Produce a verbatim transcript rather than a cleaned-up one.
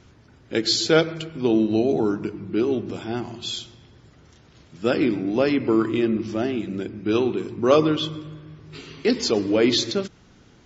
Except the Lord build the house, they labor in vain that build it. Brothers, it's a waste of